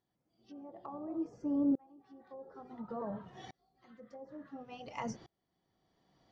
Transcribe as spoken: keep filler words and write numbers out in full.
He had already seen many people come and go, and the desert remained as